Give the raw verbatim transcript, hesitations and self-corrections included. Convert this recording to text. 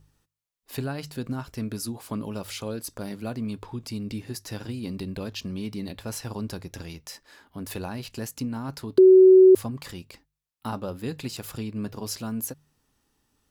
Vielleicht wird nach dem Besuch von Olaf Scholz bei Wladimir Putin die Hysterie in den deutschen Medien etwas heruntergedreht und vielleicht lässt die NATO vom Krieg. Aber wirklicher Frieden mit Russland